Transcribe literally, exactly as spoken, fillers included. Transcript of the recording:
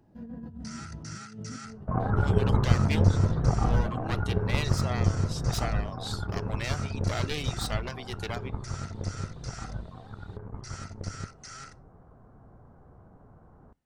Y bueno, cambios por mantener esas, esas monedas digitales y usar las billeteras virtuales.